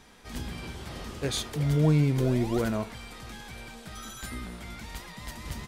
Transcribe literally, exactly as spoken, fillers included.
Es muy, muy bueno.